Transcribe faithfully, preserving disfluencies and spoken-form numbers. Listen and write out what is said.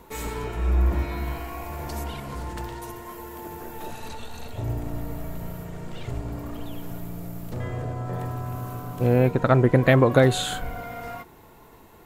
Oke, kita akan bikin tembok guys.